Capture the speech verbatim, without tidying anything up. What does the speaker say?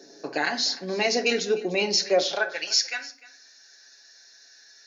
En tot cas, només aquells documents que es requerisquen